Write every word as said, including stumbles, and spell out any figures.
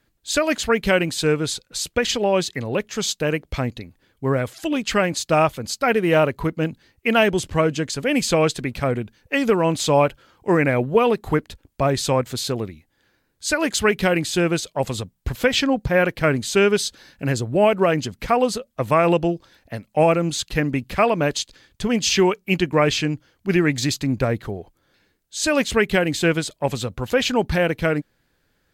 Celex Recoating Service specialise in electrostatic painting, where our fully trained staff and state-of-the-art equipment enables projects of any size to be coated either on-site or in our well-equipped Bayside facility. Celex Recoating Service offers a professional powder coating service and has a wide range of colours available, and items can be colour matched to ensure integration with your existing decor. Celex Recoating Service offers a professional powder coating